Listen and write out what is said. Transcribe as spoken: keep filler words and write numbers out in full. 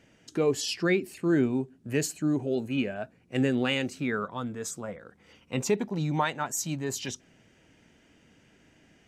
go straight through this through hole via and then land here on this layer. And typically you might not see this just